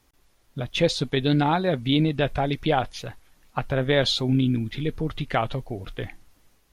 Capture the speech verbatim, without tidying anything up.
L'accesso pedonale avviene da tale piazza, attraverso un inutile porticato a corte.